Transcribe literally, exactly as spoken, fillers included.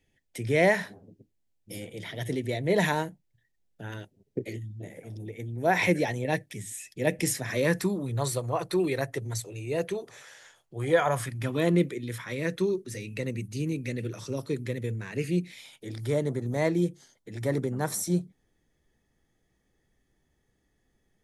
تجاه الحاجات اللي بيعملها. الواحد يعني يركز يركز في حياته وينظم وقته ويرتب مسؤولياته، ويعرف الجوانب اللي في حياته زي الجانب الديني، الجانب الأخلاقي، الجانب المعرفي، الجانب المالي، الجانب النفسي.